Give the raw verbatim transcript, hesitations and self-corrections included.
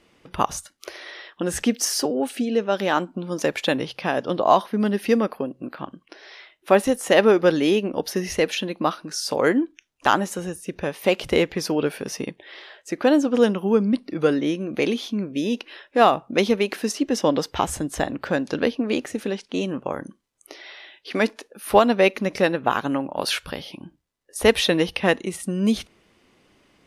passt. Und es gibt so viele Varianten von Selbstständigkeit und auch, wie man eine Firma gründen kann. Falls Sie jetzt selber überlegen, ob Sie sich selbstständig machen sollen, dann ist das jetzt die perfekte Episode für Sie. Sie können so ein bisschen in Ruhe mit überlegen, welchen Weg, ja, welcher Weg für Sie besonders passend sein könnte, welchen Weg Sie vielleicht gehen wollen. Ich möchte vorneweg eine kleine Warnung aussprechen. Selbstständigkeit ist nicht